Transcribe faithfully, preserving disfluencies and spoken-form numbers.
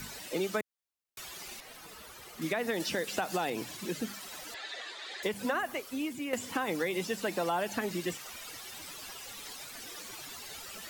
Anybody? You guys are in church. Stop lying. It's not the easiest time, right? It's just like a lot of times you just...